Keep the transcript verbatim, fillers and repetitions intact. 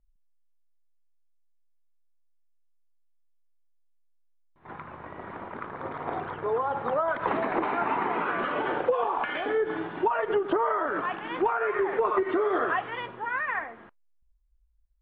What? What? Why did you turn? I didn't Why turn. did you fucking turn? I didn't.